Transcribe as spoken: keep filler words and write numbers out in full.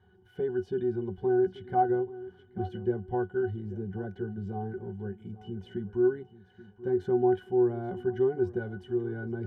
favorite cities on the planet, Chicago. Mister Dev Parker, he's the director of design over at eighteenth Street Brewery. Thanks so much for uh, for joining us, Dev. It's really uh, nice